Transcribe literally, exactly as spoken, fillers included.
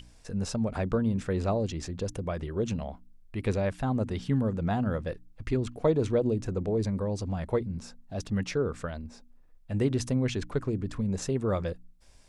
in the somewhat Hibernian phraseology suggested by the original, because I have found that the humor of the manner of it appeals quite as readily to the boys and girls of my acquaintance as to maturer friends, and they distinguish as quickly between the savor of it